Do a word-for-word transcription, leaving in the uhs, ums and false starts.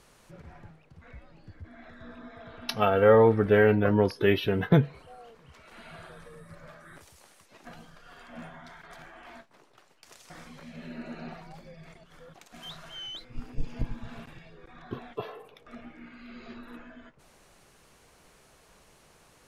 Uh, they're over there in Emerald Station.